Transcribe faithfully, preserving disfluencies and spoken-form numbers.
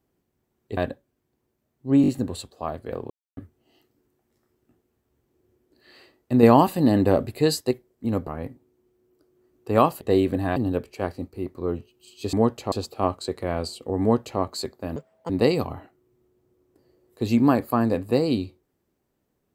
it had reasonable supply available. And they often end up, because they, you know, buy, they often, they even have, end up attracting people who are just more to as toxic as, or more toxic than, than they are. Because you might find that they